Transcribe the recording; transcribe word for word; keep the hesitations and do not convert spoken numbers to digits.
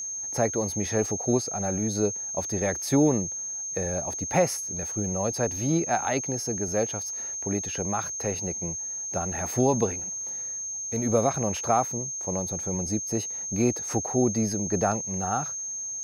zeigte uns Michel Foucaults Analyse auf die Reaktionen äh, auf die Pest in der frühen Neuzeit, wie Ereignisse gesellschaftspolitische Machttechniken dann hervorbringen. In Überwachen und Strafen von neunzehnhundertfünfundsiebzig geht Foucault diesem Gedanken nach.